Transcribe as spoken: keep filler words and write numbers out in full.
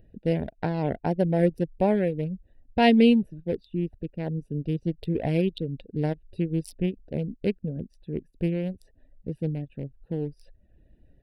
there are other modes of borrowing, by means of which youth becomes indebted to age and love to respect and ignorance to experience as a matter of course.